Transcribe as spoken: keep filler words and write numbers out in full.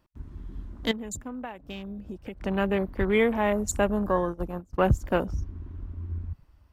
In his comeback game, he kicked another career-high seven goals against West Coast.